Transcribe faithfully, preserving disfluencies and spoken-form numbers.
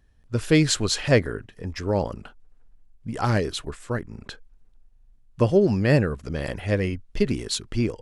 The face was haggard and drawn. The eyes were frightened. The whole manner of the man had a piteous appeal.